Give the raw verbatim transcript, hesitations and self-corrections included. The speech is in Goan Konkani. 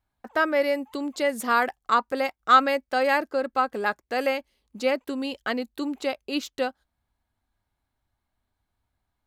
आतां मेरेन तुमचें झाड आपले आंबे तयार करपाक लागतले जे तुमी आनी तुमचे इश्ट